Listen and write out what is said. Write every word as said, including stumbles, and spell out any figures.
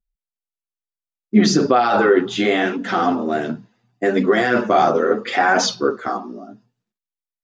He was the father of Jan Commelin and the grandfather of Caspar Commelin.